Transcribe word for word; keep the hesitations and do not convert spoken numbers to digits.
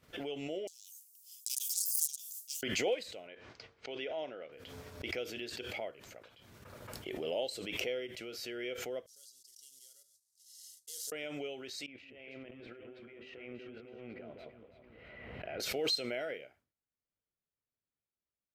will mourn, rejoice on it for the honor of it, because it is departed from it. It will also be carried to Assyria for a present to King Jareb. Ephraim will receive shame, and Israel will be ashamed of his own counsel. As for Samaria,